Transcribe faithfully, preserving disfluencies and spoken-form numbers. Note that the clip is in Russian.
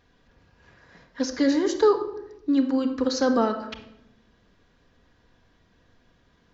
расскажи что нибудь про собак